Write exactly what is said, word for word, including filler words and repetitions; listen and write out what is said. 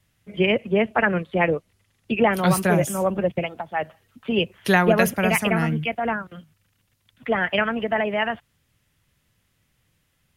ja, ja és per anunciar-ho. I clar, no ho, vam poder, no ho vam poder fer l'any passat. Sí. Clar, ho t'has d'esperar un any. Clar, era una miqueta la idea de